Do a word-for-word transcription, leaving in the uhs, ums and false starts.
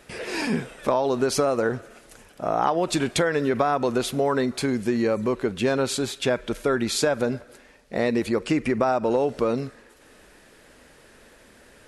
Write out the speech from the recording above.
for all of this other. Uh, I want you to turn in your Bible this morning to the uh, book of Genesis, chapter thirty-seven. And if you'll keep your Bible open,